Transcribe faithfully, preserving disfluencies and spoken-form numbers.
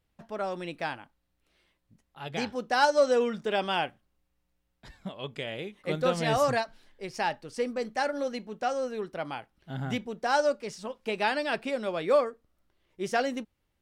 diáspora dominicana. Acá. Diputado de ultramar. Ok. Entonces ahora, eso. exacto, se inventaron los diputados de ultramar. Ajá. Diputados que, so, que ganan aquí en Nueva York y salen diputados